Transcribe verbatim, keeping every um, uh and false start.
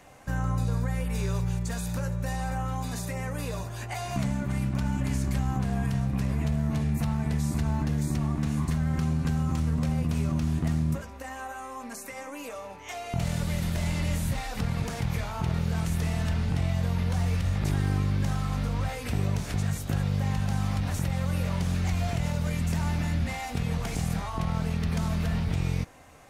On the radio, just put that on the stereo. Everybody's gotta have their own fire starter song. Turn on the radio and put that on the stereo. Everything is everywhere, got lost in a middle way. Turn on the radio, just put that on the stereo. Every time and anyway, starting on the new.